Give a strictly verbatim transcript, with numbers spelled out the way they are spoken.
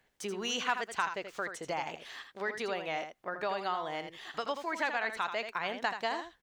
Do we have a topic for today? We're doing it. We're going all in. But before we talk about our topic, I am Becca.